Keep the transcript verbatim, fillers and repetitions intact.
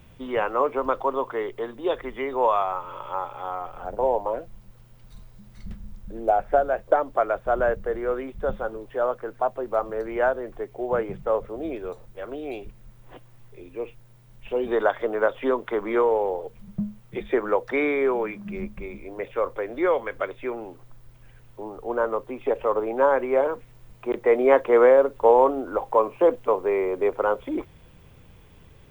¿no? Yo me acuerdo que el día que llego a, a, a Roma, la sala estampa, la sala de periodistas, anunciaba que el Papa iba a mediar entre Cuba y Estados Unidos. Y a mí, yo soy de la generación que vio ese bloqueo y que, que me sorprendió, me pareció un, un, una noticia extraordinaria que tenía que ver con los conceptos de, de Francisco.